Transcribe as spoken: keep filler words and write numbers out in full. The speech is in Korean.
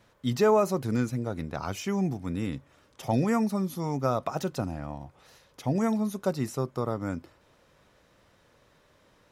이제 와서 드는 생각인데 아쉬운 부분이 정우영 선수가 빠졌잖아요. 정우영 선수까지 있었더라면